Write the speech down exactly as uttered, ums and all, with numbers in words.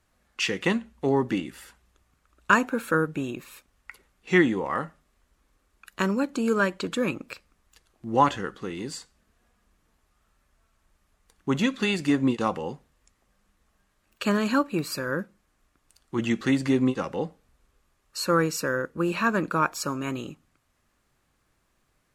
Chicken or beef? I prefer beef. Here you are. And what do you like to drink? Water, please. Would you please give me double? Can I help you, sir? Would you please give me double? Sorry, sir, we haven't got so many.